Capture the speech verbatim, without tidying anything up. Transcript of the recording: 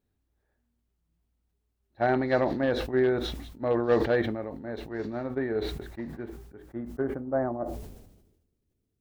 Timing I don't mess with, motor rotation I don't mess with, none of this. Just keep just, just keep pushing down.